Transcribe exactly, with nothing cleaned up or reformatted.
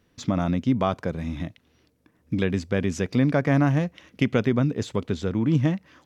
मनाने की बात कर रहे हैं। ग्लैडिस बेरी जैकलिन का कहना है कि प्रतिबंध इस वक्त जरूरी हैं